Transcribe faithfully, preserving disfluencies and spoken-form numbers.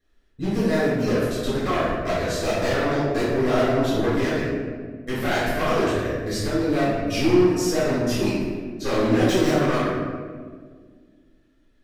You can add a gift to the cart, like a stuffed animal, bakery items, or candy. In fact, Father's Day is coming up June seventeenth, so you actually have an opportunity.